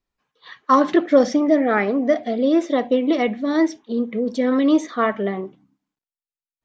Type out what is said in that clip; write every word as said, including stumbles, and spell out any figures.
After crossing the Rhine, the Allies rapidly advanced into Germany's heartland.